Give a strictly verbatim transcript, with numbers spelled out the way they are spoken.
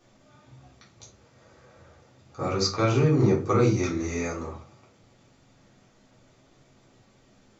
расскажи мне про елену